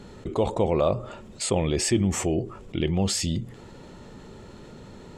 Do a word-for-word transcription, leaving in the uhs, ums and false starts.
Le Korkorla sont les Sénoufos, les Mossis,